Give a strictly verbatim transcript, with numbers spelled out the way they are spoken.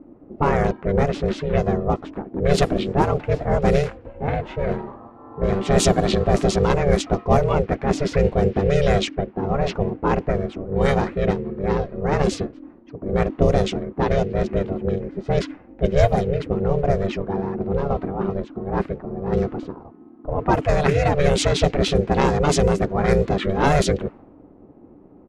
Fire the medicine C of the rockstar. Music presentaron Kid Urban y Ed Sheeran. Beyoncé se presentó esta semana en Estocolmo ante casi cincuenta mil espectadores como parte de su nueva gira mundial Renaissance, su primer tour en solitario desde dos mil dieciséis, que lleva el mismo nombre de su galardonado trabajo discográfico del año pasado. Como parte de la gira, Beyoncé se presentará además en más de cuarenta ciudades, incluyendo